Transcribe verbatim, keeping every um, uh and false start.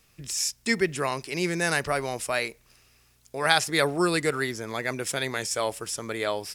stupid drunk, and even then I probably won't fight. Or it has to be a really good reason, like I'm defending myself or somebody else.